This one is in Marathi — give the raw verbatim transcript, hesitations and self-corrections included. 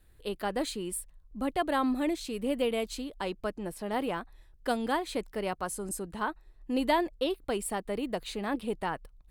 एकादशीस भटब्राह्मण शिधे देण्याची ऐपत नसणाऱ्या कंगाल शेतकऱ्यापासूनसुद्धा निदान एक पैसा तरी दक्षिणा घेतात.